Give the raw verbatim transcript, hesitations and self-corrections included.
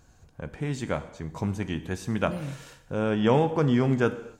페이지가 지금 검색이 됐습니다. 네. 어, 영어권 이용자